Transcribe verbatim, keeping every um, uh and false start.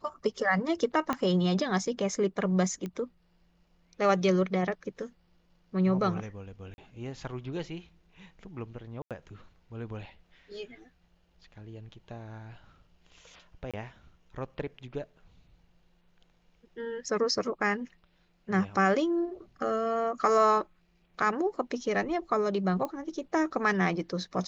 Kok pikirannya kita pakai ini aja nggak sih kayak sleeper bus gitu lewat jalur darat gitu? Mau Oh, nyoba nggak? boleh, boleh, boleh. Iya, seru juga sih. Lu belum pernah nyoba tuh. Boleh, boleh. Iya. Sekalian kita apa ya? Road trip juga. Hmm, seru-seru kan. Nah, Iya. paling eh, kalau kamu kepikirannya kalau di Bangkok nanti kita kemana aja tuh spot